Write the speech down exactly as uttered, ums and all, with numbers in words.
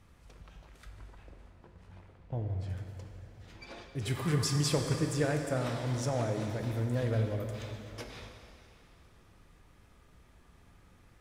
Oh mon dieu. Et du coup, je me suis mis sur le côté direct hein, en me disant, ouais, il va, il va venir, il va aller voir l'autre.